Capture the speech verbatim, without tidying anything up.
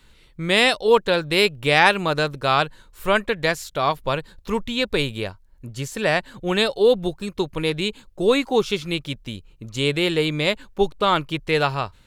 में होटल दे गैर-मददगार front desk staff पर त्रुट्टियै पेई गेआ जिसलै उ'नें ओह् बुकिंग तुप्पने दी कोई कोशश नेईं कीती जेह्दे लेई में भुगतान कीते दा हा।